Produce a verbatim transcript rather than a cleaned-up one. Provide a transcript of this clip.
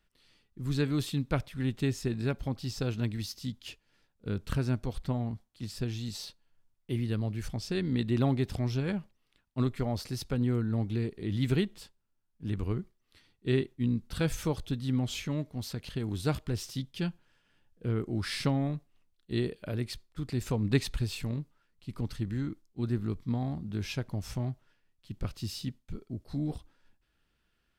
Vous avez aussi une particularité, c'est des apprentissages linguistiques euh, très importants, qu'il s'agisse évidemment du français, mais des langues étrangères, en l'occurrence l'espagnol, l'anglais et l'ivrite, l'hébreu, et une très forte dimension consacrée aux arts plastiques, euh, au chant et à toutes les formes d'expression qui contribuent au développement de chaque enfant qui participe au cours.